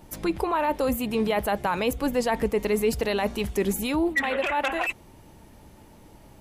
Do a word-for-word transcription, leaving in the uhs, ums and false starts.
Spui cum arată o zi din viața ta. Mi-ai spus deja că te trezești relativ târziu. Mai departe?